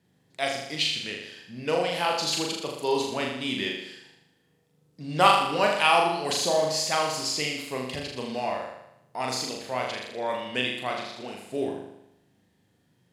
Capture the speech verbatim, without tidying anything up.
as an instrument, knowing how to switch up the flows when needed. Not one album or song sounds the same from Kendrick Lamar on a single project or on many projects going forward.